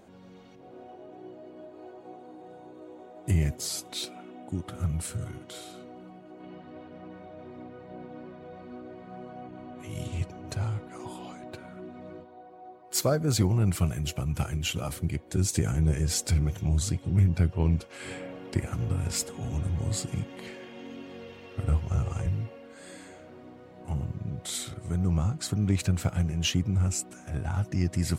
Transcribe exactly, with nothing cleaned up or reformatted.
jetzt gut anfühlt. Wie jeden Tag auch heute. Zwei Versionen von entspannter Einschlafen gibt es. Die eine ist mit Musik im Hintergrund, die andere ist ohne Musik. Hör doch mal rein. Und wenn du magst, wenn du dich dann für einen entschieden hast, lad dir diese